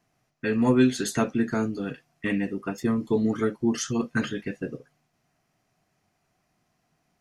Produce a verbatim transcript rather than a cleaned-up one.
El móvil se está aplicando en educación como un recurso enriquecedor.